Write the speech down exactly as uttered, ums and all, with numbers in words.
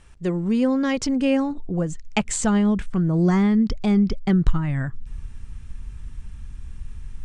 The real Nightingale was exiled from the land and empire.